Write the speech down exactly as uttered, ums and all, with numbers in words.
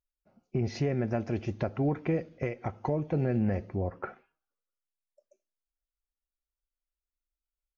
Insieme ad altre città turche è accolta nel network.